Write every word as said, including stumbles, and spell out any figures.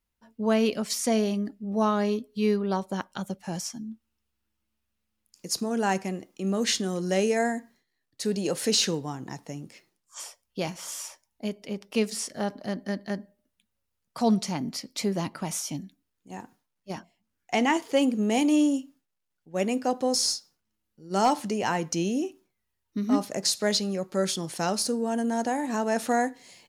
way of saying why you love that other person. It's more like an emotional layer to the official one, I think. Yes, it, it gives a, a, a content to that question. Yeah. Yeah. And I think many wedding couples love the idea mm-hmm. of expressing your personal vows to one another. However,